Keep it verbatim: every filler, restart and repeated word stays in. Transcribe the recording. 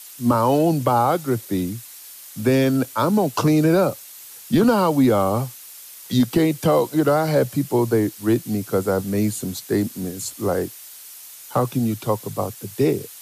my own biography, then I'm going to clean it up. You know how we are. You can't talk. You know, I had people, they written me because I've made some statements like, how can you talk about the dead?